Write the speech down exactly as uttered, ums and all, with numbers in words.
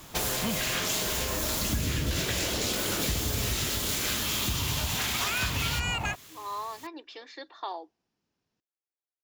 哦，那你平时跑